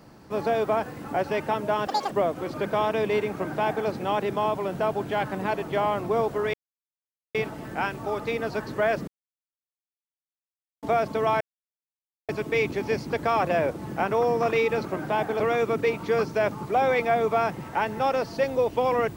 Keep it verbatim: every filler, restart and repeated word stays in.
Over as they come down to Brook with Staccato leading from Fabulous, Naughty Marvel and Double Jack and Hadidjar and Wolverine and Fortina's Express. First to rise at Beaches is Staccato, and all the leaders from Fabulous are over Beaches. They're flowing over and not a single faller at